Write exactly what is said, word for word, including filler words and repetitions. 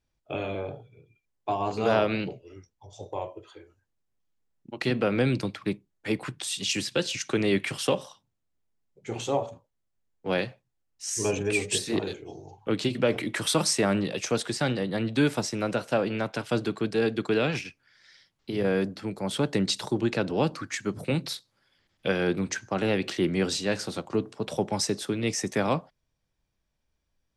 Euh, Par Bah, hasard, euh, hum, bon, je comprends pas à peu près. ok, bah même dans tous les. Bah écoute, si- je sais pas si tu connais Cursor. Cursor, Ouais. bah, je C'est- vais Tu, tu noter ça. Et sais. je- Ok, bah Cu- Cursor, c'est un. Tu vois ce que c'est un, un I deux, enfin, c'est une, interta- une interface de, coda- de codage. Et euh, donc en soi, tu as une petite rubrique à droite où tu peux prompt. Euh, donc tu peux parler avec les meilleurs I A, que ce soit Claude Pro trois point sept Sonnet, et cetera.